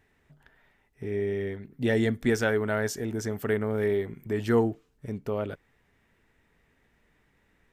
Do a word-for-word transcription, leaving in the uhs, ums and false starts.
Eh, y ahí empieza de una vez el desenfreno de, de Joe en toda la...